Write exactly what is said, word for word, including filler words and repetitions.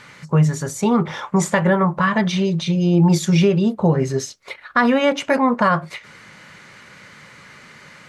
coisas assim, o Instagram não para de, de me sugerir coisas. Aí eu ia te perguntar,